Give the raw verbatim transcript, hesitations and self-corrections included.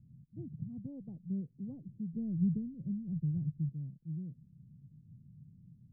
This is carbo, but the white sugar, we don't need any of the white sugar, is it?